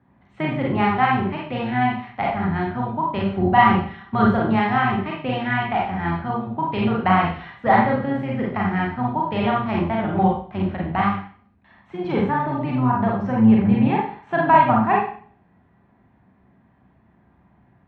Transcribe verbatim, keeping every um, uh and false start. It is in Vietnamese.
Xây dựng nhà ga hành khách T hai tại cảng hàng không quốc tế Phú Bài, mở rộng nhà ga hành khách T hai tại cảng hàng không quốc tế Nội Bài, dự án đầu tư xây dựng cảng hàng không quốc tế Long Thành giai đoạn một, thành phần ba. Xin chuyển sang thông tin hoạt động doanh nghiệp niêm yết, sân bay và khách.